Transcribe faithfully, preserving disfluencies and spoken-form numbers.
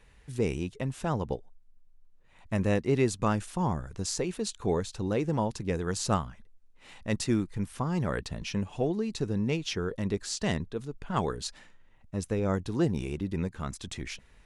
vague and fallible, and that it is by far the safest course to lay them altogether aside, and to confine our attention wholly to the nature and extent of the powers as they are delineated in the Constitution.